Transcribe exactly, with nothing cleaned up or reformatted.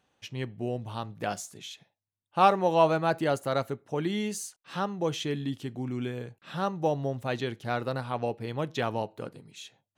چاشنی بمب هم دستشه. هر مقاومتی از طرف پلیس هم با شلیک گلوله هم با منفجر کردن هواپیما جواب داده میشه.